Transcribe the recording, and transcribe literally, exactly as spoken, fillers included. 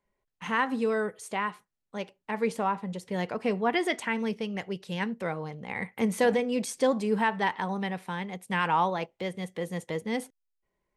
have your staff like every so often just be like, okay, what is a timely thing that we can throw in there? And so then you still do have that element of fun. It's not all like business, business, business,